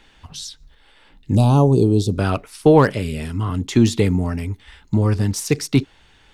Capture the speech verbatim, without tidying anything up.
Now it was about four a.m. on Tuesday morning, more than sixty